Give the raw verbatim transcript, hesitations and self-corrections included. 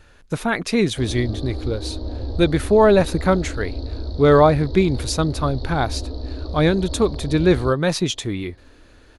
"The fact is," resumed Nicholas, "that before I left the country, where I have been for some time past, I undertook to deliver a message to you."